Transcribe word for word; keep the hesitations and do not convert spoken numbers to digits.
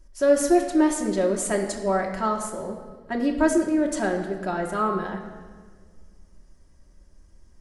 So a swift messenger was sent to Warwick Castle, and he presently returned with Guy's armour.